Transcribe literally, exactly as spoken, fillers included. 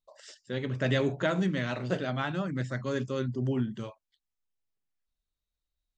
Se ve que me estaría buscando y me agarró de la mano y me sacó del todo el tumulto.